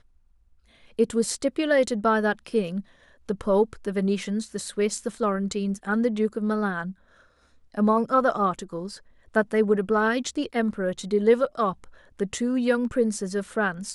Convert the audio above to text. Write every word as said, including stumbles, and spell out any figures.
It was stipulated by that king, the Pope, the Venetians, the Swiss, the Florentines, and the Duke of Milan, among other articles, that they would oblige the emperor to deliver up the two young princes of France,